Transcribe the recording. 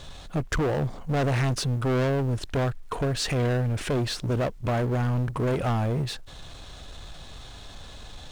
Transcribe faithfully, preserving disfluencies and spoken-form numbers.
A tall, rather handsome girl with dark, coarse hair and a face lit up by round, grey eyes.